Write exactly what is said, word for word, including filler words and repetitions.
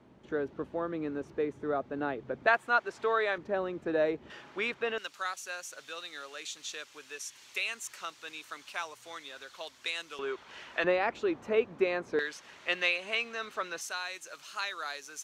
is performing in this space throughout the night. But that's not the story I'm telling today. We've been in the process of building a relationship with this dance company from California. They're called Bandaloop, and they actually take dancers and they hang them from the sides of high-rises